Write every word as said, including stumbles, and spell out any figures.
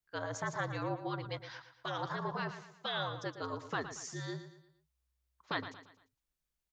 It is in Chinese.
个沙茶牛肉锅里面，煲他们会放这个粉丝粉。